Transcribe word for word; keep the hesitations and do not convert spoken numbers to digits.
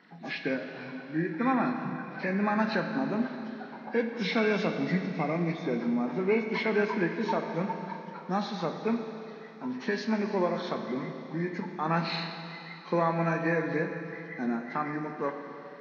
İşte büyüttüm ama kendim anaç yapmadım. Hep dışarıya sattım çünkü paranın ihtiyacım vardı ve dışarıya sürekli sattım. Nasıl sattım? Yani kesmelik olarak sattım. Büyütüp anaç kıvamına geldi. Yani tam yumurta